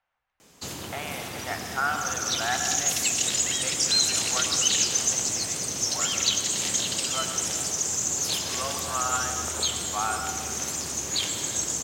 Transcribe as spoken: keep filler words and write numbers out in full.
And in that time when it was lasting, they could have been working, working, struggling, slow grind, five.